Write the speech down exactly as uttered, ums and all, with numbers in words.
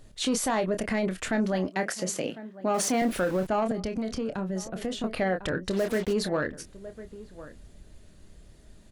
She sighed with a kind of trembling ecstasy, while Sanford, with all the dignity of his official character, delivered these words.